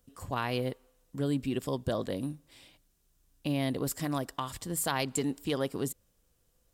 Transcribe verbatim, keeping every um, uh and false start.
quiet, really beautiful building. And it was kind of like off to the side, didn't feel like it was